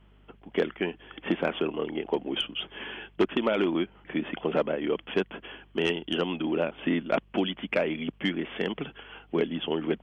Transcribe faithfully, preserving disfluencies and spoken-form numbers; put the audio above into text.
pour quelqu'un, c'est ça seulement gain comme ressource. Donc c'est malheureux que c'est comme ça bah fait, mais j'aime dire là, c'est la politique aérienne pure et simple, où ils sont joués